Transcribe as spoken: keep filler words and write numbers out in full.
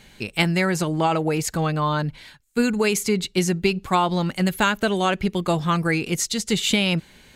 And there is a lot of waste going on. Food wastage is a big problem. And the fact that a lot of people go hungry, it's just a shame.